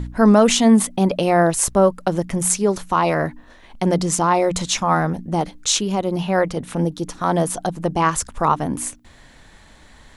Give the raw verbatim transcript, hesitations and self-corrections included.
Her motions and air spoke of the concealed fire and the desire to charm that she had inherited from the gitanas of the Basque province.